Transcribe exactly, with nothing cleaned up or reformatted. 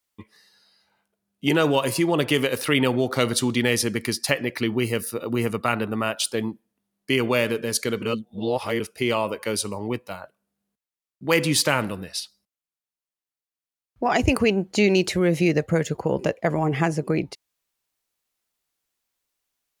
you know what, if you want to give it a three nil walkover to Udinese because technically we have we have abandoned the match, then be aware that there's going to be a lot of P R that goes along with that. Where do you stand on this? Well, I think we do need to review the protocol that everyone has agreed to.